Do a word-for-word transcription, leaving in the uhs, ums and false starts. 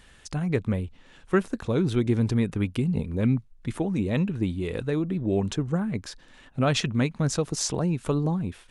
staggered me, for if the clothes were given to me at the beginning, then before the end of the year they would be worn to rags, and I should make myself a slave for life.